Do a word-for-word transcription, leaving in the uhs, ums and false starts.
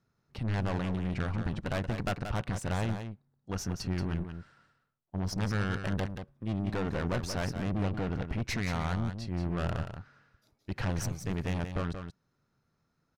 can have a landing page or a homepage, but I think about the podcasts that I listen to and almost never end up needing to go to their website. Maybe I'll go to the Patreon to uh, because maybe they have bonus